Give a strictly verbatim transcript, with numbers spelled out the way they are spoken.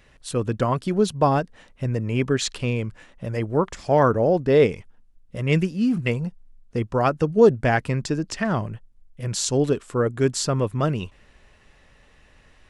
So the donkey was bought, and the neighbors came, and they worked hard all day. And in the evening, they brought the wood back into the town and sold it for a good sum of money.